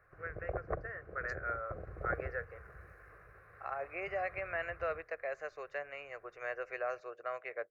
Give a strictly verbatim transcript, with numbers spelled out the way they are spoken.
का सोचा है पढ़े आगे जाके? आगे जाके मैंने तो अभी तक ऐसा सोचा नहीं है कुछ। मैं तो फिलहाल सोच रहा हूँ कि